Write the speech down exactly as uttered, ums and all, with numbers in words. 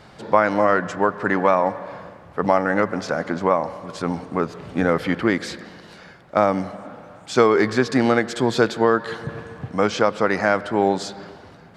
by and large, work pretty well for monitoring OpenStack as well, with some, with you know, a few tweaks. Um, so existing Linux tool sets work. Most shops already have tools.